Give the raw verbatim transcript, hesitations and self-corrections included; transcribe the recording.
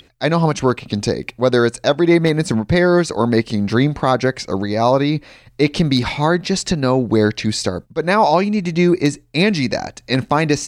I know how much work it can take. Whether it's everyday maintenance and repairs or making dream projects a reality, it can be hard just to know where to start. But now all you need to do is Angie that and find a